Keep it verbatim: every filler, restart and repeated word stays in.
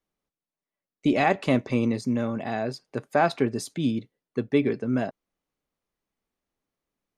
The ad campaign is known as "The faster the speed, the bigger the mess".